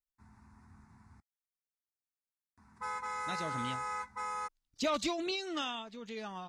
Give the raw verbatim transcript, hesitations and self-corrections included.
那叫什么呀？叫救命啊！就这样啊。